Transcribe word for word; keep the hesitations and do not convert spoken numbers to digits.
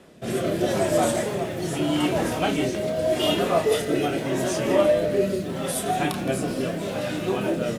Magazine.